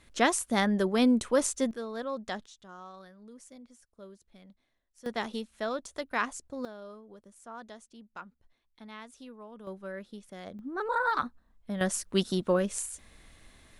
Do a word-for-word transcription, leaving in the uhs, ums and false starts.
Just then the wind twisted the little Dutch doll and loosened his clothespin, so that he fell to the grass below with a sawdusty bump, and as he rolled over he said, "Mama!" in a squeaky voice.